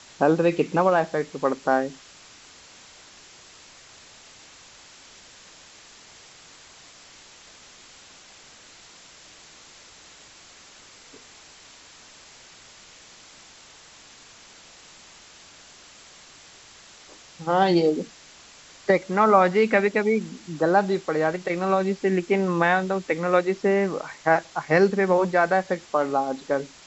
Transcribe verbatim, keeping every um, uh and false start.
Health पे कितना बड़ा इफेक्ट पड़ता है। हाँ ये टेक्नोलॉजी कभी कभी गलत भी पड़ जाती टेक्नोलॉजी से, लेकिन मैं मतलब टेक्नोलॉजी से हेल्थ पे बहुत ज्यादा इफेक्ट पड़ रहा है आजकल।